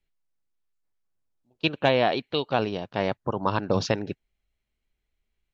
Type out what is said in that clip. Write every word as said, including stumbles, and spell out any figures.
Mungkin kayak itu kali ya, kayak perumahan dosen gitu.